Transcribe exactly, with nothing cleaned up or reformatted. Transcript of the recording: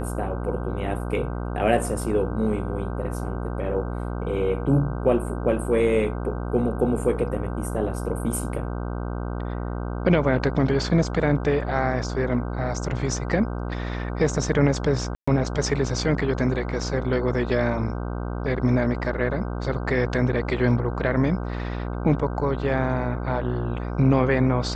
esta oportunidad que la verdad se ha sido muy, muy interesante. Pero eh, tú, ¿cuál fue, cuál fue cómo, cómo fue que te metiste a la astrofísica? Bueno, bueno, te cuento, yo soy un aspirante a estudiar astrofísica. Esta sería una, espe una especialización que yo tendría que hacer luego de ya terminar mi carrera, o sea, que tendría que yo involucrarme un poco ya al noveno